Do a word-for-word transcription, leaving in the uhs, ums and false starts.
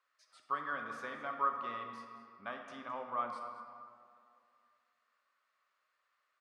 Springer in the same number of games, nineteen home runs,